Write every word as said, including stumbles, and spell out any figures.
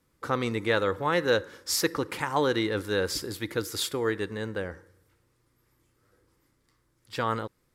coming together. Why the cyclicality of this is because the story didn't end there. John